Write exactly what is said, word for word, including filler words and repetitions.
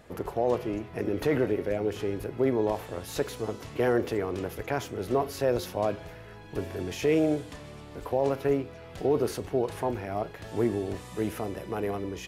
With the quality and integrity of our machines, that we will offer a six-month guarantee on them. If the customer is not satisfied with the machine, the quality or the support from Howick, we will refund that money on the machine.